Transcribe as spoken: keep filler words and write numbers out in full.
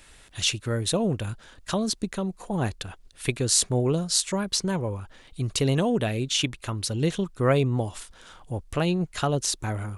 As she grows older, colours become quieter, figures smaller, stripes narrower, until in old age she becomes a little grey moth or plain coloured sparrow.